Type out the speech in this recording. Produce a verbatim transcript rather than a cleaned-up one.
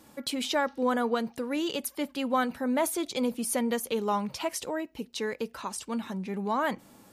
To Sharp one oh one three, it's fifty won per message, and if you send us a long text or a picture, it costs one hundred won.